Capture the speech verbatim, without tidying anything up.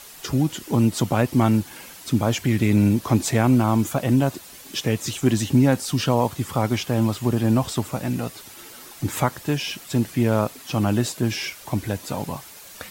tut. Und sobald man zum Beispiel den Konzernnamen verändert, stellt sich, würde sich mir als Zuschauer auch die Frage stellen, was wurde denn noch so verändert? Und faktisch sind wir journalistisch komplett sauber.